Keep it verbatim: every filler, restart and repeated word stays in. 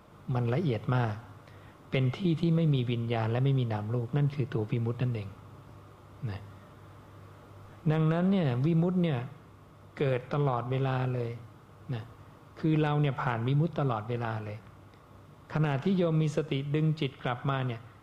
มันละเอียดมากเป็นที่ที่ไม่มีวิญญาณและไม่มีนามรูปนั่นคือตัววิมุตตินั่นเองนะดังนั้นเนี่ยวิมุตติเนี่ยเกิดตลอดเวลาเลยนะคือเราเนี่ยผ่านวิมุตติตลอดเวลาเลยขณะที่โยมมีสติดึงจิตกลับมาเนี่ย